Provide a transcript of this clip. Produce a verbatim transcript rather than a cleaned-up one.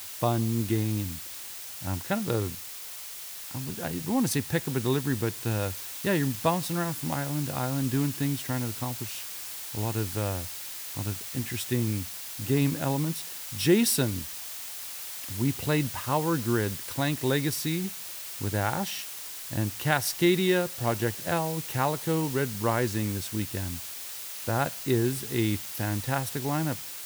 fun game. Um, kind of a, I don't want to say pick up a delivery, but uh, yeah, you're bouncing around from island to island, doing things, trying to accomplish a lot of, uh, a lot of interesting game elements. Jason, we played Power Grid, Clank Legacy with Ash, and Cascadia, Project L, Calico, Red Rising this weekend. That is a fantastic lineup.